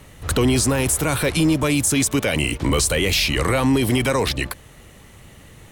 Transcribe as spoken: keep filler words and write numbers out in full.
Кто не знает страха и не боится испытаний. Настоящий рамный внедорожник.